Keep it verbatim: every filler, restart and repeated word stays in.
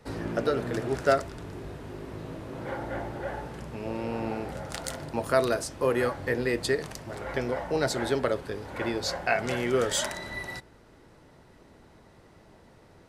A todos los que les gusta mmm, mojar las Oreo en leche, bueno, tengo una solución para ustedes, queridos amigos.